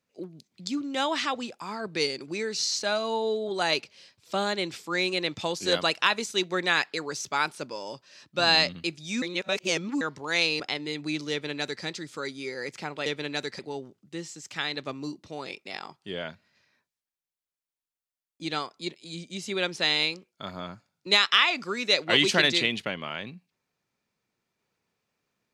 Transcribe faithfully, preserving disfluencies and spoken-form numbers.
you know how we are, Ben. We're so like fun and freeing and impulsive. Yeah. Like, obviously, we're not irresponsible, but mm. if you bring your brain and then we live in another country for a year, it's kind of like live in another country. Well, this is kind of a moot point now. Yeah. You don't, you, you, you see what I'm saying? Uh-huh. Now, I agree that what Are you we trying to do, change my mind?